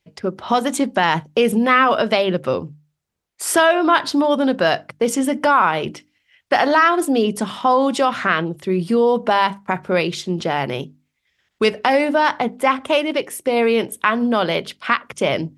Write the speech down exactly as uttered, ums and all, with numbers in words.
to a Positive Birth is now available. So much more than a book, this is a guide that allows me to hold your hand through your birth preparation journey. With over a decade of experience and knowledge packed in,